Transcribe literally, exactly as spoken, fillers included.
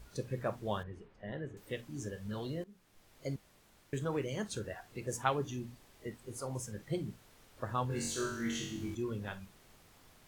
to pick up one? Is it ten? Is it fifty? Is it a million? And there's no way to answer that, because how would you, it, it's almost an opinion for how many surgeries should you be doing on